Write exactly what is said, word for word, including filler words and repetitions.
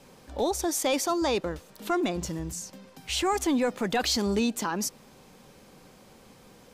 Also saves on labor for maintenance. Shorten your production lead times